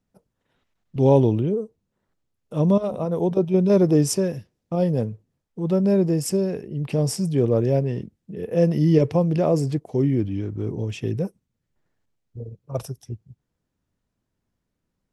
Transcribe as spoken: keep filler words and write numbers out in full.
Doğal oluyor. Ama hani o da diyor neredeyse aynen. O da neredeyse imkansız diyorlar. Yani en iyi yapan bile azıcık koyuyor diyor böyle o şeyden. Artık tek-